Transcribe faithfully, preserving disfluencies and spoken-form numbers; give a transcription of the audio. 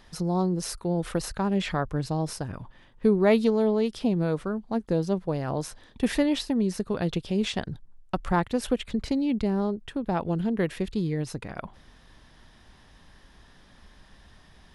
along the school for Scottish harpers also, who regularly came over, like those of Wales, to finish their musical education, a practice which continued down to about one hundred fifty years ago.